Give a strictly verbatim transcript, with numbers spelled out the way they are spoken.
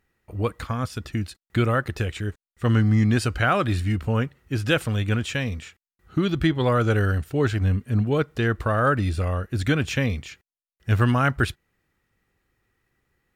what constitutes good architecture from a municipality's viewpoint is definitely going to change. Who the people are that are enforcing them and what their priorities are is going to change. And from my perspective,